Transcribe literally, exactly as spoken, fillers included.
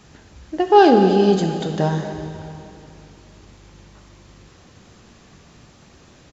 Давай уедем туда.